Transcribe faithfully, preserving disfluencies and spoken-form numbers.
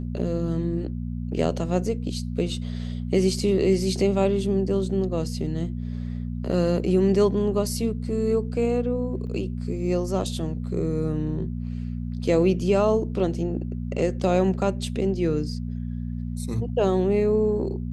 hum, e ela estava a dizer que isto depois existe, existem vários modelos de negócio, né? Uh, e o modelo de negócio que eu quero e que eles acham que, que é o ideal, pronto, é, tá, é um bocado dispendioso. Sim. Então eu